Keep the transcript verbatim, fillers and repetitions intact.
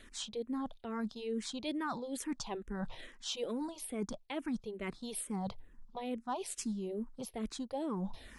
She did not argue. She did not lose her temper. She only said to everything that he said, "My advice to you is that you go."